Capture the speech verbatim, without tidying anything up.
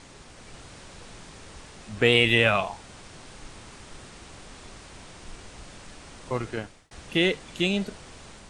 Pero, ¿Por qué? ¿qué, quién, intro-